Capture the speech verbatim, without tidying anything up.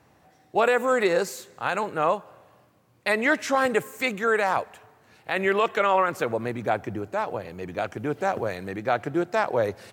whatever it is, I don't know, and you're trying to figure it out. And you're looking all around and say, well, maybe God could do it that way, and maybe God could do it that way, and maybe God could do it that way.